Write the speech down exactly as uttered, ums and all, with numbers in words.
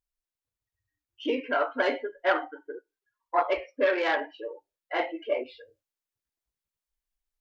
Keukler places emphasis on experiential education.